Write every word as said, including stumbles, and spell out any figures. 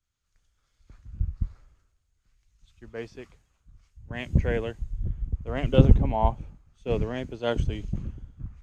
Just your basic ramp trailer. The ramp doesn't come off, so the ramp is actually